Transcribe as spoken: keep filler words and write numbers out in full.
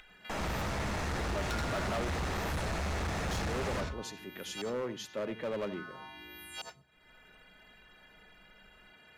La classificació de la classificació històrica de la Lliga.